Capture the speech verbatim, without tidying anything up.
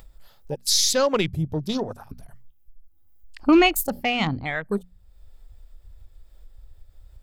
that so many people deal with out there. Who makes the fan, Eric? Would